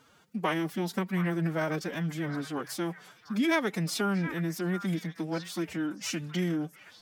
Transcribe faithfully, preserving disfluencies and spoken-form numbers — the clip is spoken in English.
Biofuels Company in Northern Nevada to M G M Resorts. So do you have a concern, and is there anything you think the legislature should do